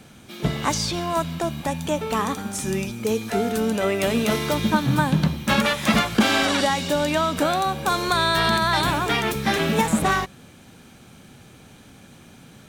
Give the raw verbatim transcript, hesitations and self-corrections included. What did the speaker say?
足音だけがついてくるのよ横浜フライト横浜